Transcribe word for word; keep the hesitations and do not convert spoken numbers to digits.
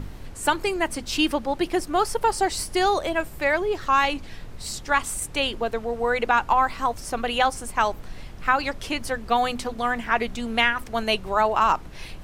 something that's achievable, because most of us are still in a fairly high stress state, whether we're worried about our health, somebody else's health, how your kids are going to learn how to do math when they grow up.